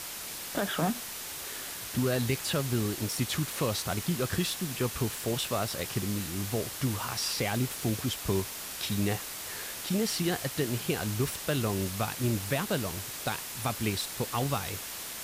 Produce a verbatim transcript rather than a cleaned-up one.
Tak skal du have. Du er lektor ved Institut for Strategi og Krigsstudier på Forsvarsakademiet, hvor du har særligt fokus på Kina. Kina siger, at den her luftballon var en vejrballon, der var blæst på afveje.